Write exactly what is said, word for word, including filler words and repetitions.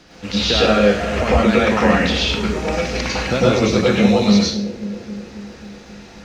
So, point blank range. That was the victim woman's